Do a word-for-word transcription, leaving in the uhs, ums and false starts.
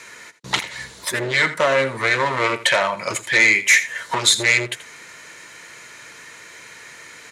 The nearby railroad town of Page was named